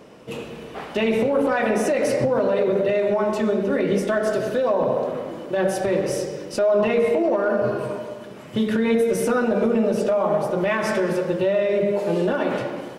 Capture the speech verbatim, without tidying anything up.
Day four, five, and six correlate with day one, two, and three. He starts to fill that space. So on day four, he creates the sun, the moon, and the stars, the masters of the day and the night.